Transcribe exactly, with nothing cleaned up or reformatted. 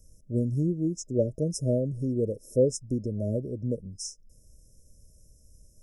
When he reached Rockland's home, he would at first be denied admittance.